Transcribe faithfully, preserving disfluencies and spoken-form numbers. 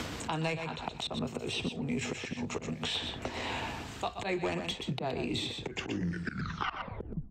and they had had some of those small nutritional drinks, but they went days between.